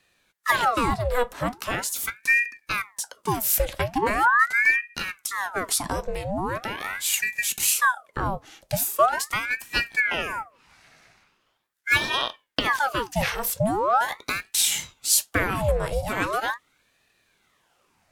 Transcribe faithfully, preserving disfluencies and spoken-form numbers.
Og jeg laver den her podcast, fordi at det er fyldt rigtig meget med det, at jeg vokser op med en mor, der er psykisk syg, og det fylder stadig rigtig meget. Og jeg har aldrig rigtig haft noget at spejle mig i andre.